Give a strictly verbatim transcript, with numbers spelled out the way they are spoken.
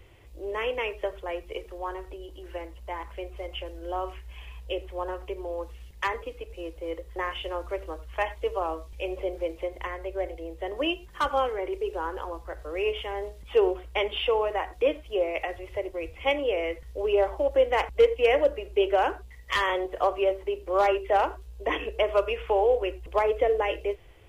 Nine Nights of Lights is one of the events that Vincentian love. It's one of the most anticipated national Christmas festival in Saint Vincent and the Grenadines, and we have already begun our preparations to ensure that this year, as we celebrate ten years, we are hoping that this year would be bigger and obviously brighter than ever before, with brighter light this